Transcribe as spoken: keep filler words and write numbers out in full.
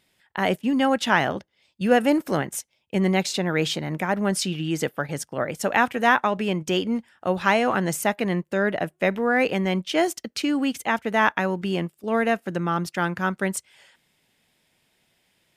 Uh, if you know a child, you have influence in the next generation, and God wants you to use it for his glory. So after that, I'll be in Dayton, Ohio on the second and third of February. And then just two weeks after that, I will be in Florida for the Mom Strong Conference.